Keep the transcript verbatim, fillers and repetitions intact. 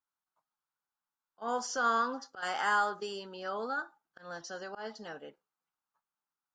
All songs by Al Di Meola unless otherwise noted.